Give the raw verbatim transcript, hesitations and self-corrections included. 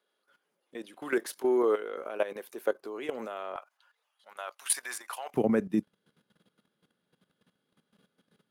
Et du coup, l'expo euh, à la N F T Factory, on a, on a poussé des écrans pour mettre des